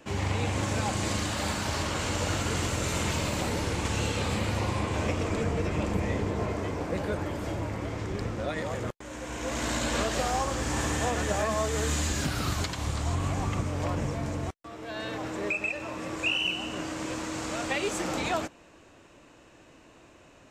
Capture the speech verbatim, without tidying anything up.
Basically,